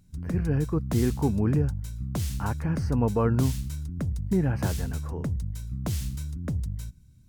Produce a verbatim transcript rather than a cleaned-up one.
फिरिरहेको तेलको मूल्य आकाशसम्म बढ्नु निराशाजनक हो।